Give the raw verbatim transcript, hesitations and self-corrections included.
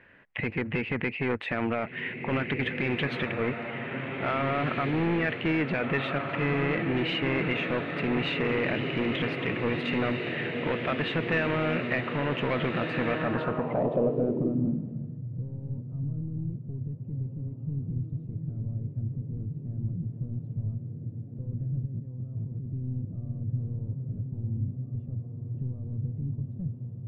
থেকে দেখে দেখে হচ্ছে আমরা কোনো একটা কিছুতে ইন্টারেস্টেড হই। আমি আর কি যাদের সাথে মিশে এসব জিনিসে আর কি ইন্টারেস্টেড হয়েছিলাম, ও তাদের সাথে আমার এখনো যোগাযোগ আছে বা তাদের সাথে প্রায় চলাফেরা করা হয়।